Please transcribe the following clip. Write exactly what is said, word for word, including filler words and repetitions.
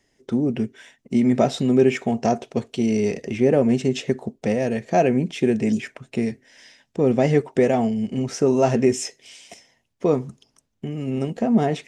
tudo e me passa o número de contato, porque geralmente a gente recupera. Cara, mentira deles, porque, pô, vai recuperar um, um celular desse? Pô, nunca mais.